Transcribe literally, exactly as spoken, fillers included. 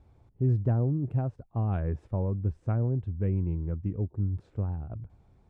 His downcast eyes followed the silent veining of the oaken slab.